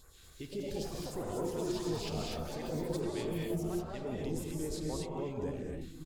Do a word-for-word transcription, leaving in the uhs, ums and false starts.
এক্ষেত্রে স্মার্টফোন অনেক মানুষকে সাহায্য এবং ডিসপ্লেস অনেক কম দেয়।